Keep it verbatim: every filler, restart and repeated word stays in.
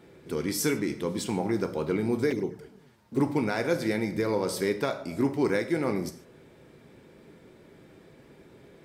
teritoriji Srbije. To bismo mogli da podelimo u dve grupe. Grupu najrazvijenijih delova sveta i grupu regionalnih